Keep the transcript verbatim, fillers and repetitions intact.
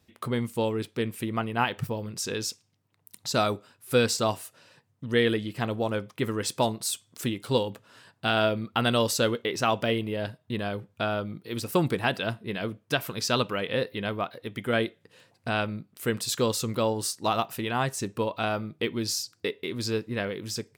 come in for has been for your Man United performances. So first off, really you kind of want to give a response for your club. Um, and then also it's Albania, you know, um, it was a thumping header, you know, definitely celebrate it, you know, it'd be great um, for him to score some goals like that for United, but um, it was, it, it was a, you know, it was a,